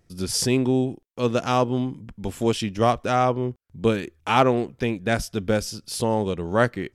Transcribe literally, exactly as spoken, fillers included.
the single of the album before she dropped the album, but I don't think that's the best song of the record.